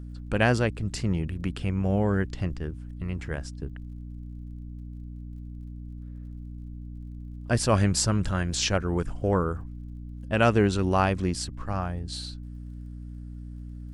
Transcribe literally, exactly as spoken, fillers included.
but as I continued, he became more attentive and interested. I saw him sometimes shudder with horror, at others a lively surprise.